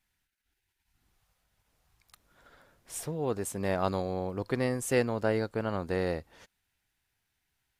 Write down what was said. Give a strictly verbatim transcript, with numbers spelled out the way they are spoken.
そうですね。あの、ろくねん生の大学なので、